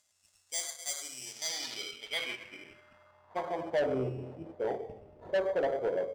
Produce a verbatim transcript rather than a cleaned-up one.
quatre avenue Raoul Rabestier, cinquante-trois mille six cents Sainte-Foy-la-Forêt.